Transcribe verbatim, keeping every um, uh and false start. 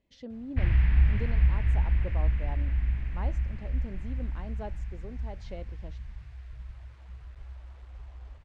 Minen, in denen Erze abgebaut werden, meist unter intensivem Einsatz gesundheitsschädlicher